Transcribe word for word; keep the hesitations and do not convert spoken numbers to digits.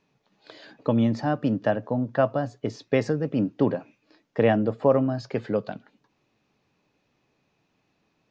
Comienza a pintar con capas espesas de pintura, creando formas que flotan.